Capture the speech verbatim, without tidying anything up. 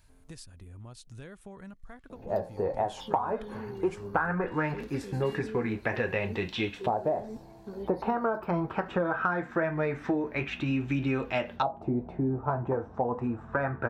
This idea must therefore, in a practical point of view, the S five, its dynamic range is noticeably better than the G H five S. The camera can capture high frame rate Full H D video at up to two hundred forty frames per